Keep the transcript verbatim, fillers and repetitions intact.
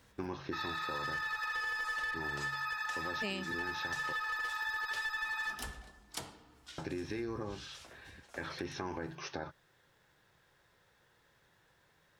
Numa refeição fora, não é? Só vais pedir lanchar fora. três euros, a refeição vai-te custar